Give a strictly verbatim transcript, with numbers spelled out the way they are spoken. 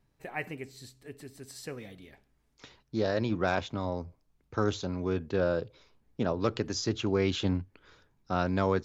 I think it's just it's it's, it's a silly idea. Yeah, any rational person would, uh, you know, look at the situation, uh, know it's